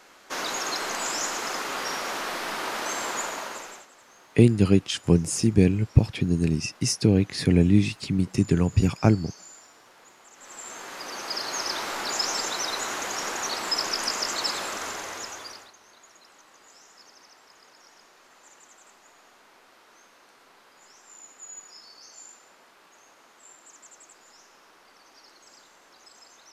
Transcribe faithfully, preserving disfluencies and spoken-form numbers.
Heinrich von Sybel porte une analyse historique sur la légitimité de l'Empire allemand.